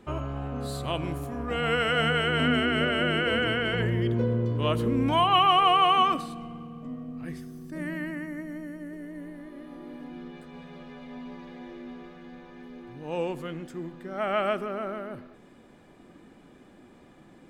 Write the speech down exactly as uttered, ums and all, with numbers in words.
Some frayed, but most, I think, woven together